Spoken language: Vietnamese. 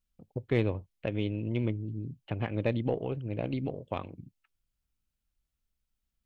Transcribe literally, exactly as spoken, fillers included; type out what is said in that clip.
ok rồi, tại vì như mình chẳng hạn người ta đi bộ ấy, người ta đi bộ khoảng